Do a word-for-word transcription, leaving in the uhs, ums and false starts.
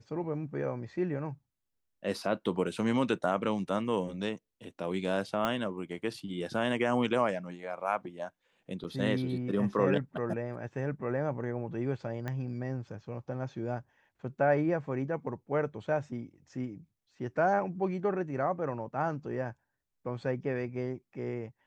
Eso lo podemos pedir a domicilio, ¿no? Exacto, por eso mismo te estaba preguntando dónde está ubicada esa vaina, porque es que si esa vaina queda muy lejos, ya no llega rápido, ya. Entonces eso sí Sí, sería un ese es problema. el problema, ese es el problema, porque como te digo, esa vaina es inmensa, eso no está en la ciudad, eso está ahí afuera por Puerto, o sea, sí, sí, sí está un poquito retirado, pero no tanto ya. Entonces hay que ver que, que